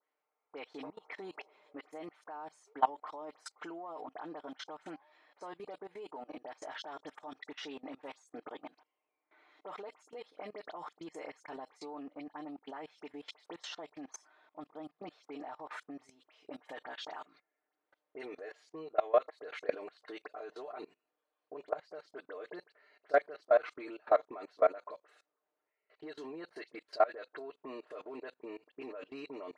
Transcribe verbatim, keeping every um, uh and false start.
Der Chemiekrieg mit Senfgas, Blaukreuz, Chlor und anderen Stoffen soll wieder Bewegung in das erstarrte Frontgeschehen im Westen bringen. Doch letztlich endet auch diese Eskalation in einem Gleichgewicht des Schreckens und bringt nicht den erhofften Sieg im Völkersterben. Im Westen dauert der Stellungskrieg also an. Und was das bedeutet, zeigt das Beispiel Hartmannsweiler Kopf. Hier summiert sich die Zahl der Toten, Verwundeten, Invaliden und